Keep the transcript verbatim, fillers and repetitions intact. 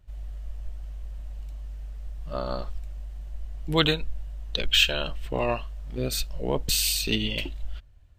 uh, wooden texture for this. Whoopsie.